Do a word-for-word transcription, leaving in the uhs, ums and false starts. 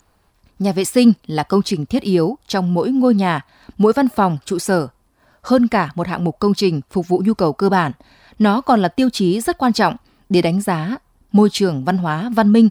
Nhà vệ sinh là công trình thiết yếu trong mỗi ngôi nhà, mỗi văn phòng, trụ sở. Hơn cả một hạng mục công trình phục vụ nhu cầu cơ bản, nó còn là tiêu chí rất quan trọng để đánh giá môi trường văn hóa văn minh